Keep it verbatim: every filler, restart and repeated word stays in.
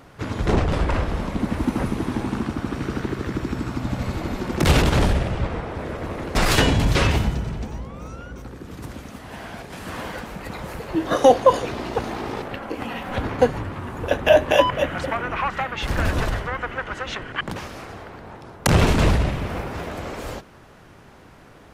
I spotted a hostile machine gunner just north of your position.